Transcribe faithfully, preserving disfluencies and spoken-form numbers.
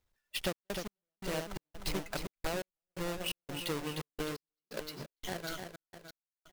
Statt der Politik am Bau und der Universität